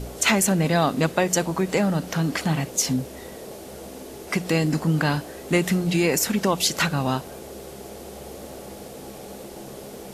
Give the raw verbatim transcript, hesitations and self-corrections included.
차에서 내려 몇 발자국을 떼어놓던 그날 아침. 그때 누군가 내 등 뒤에 소리도 없이 다가와